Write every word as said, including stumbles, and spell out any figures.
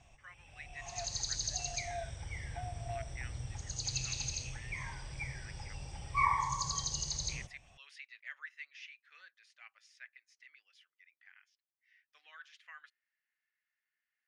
She could to stop a second stimulus from getting passed. The largest pharmaceutical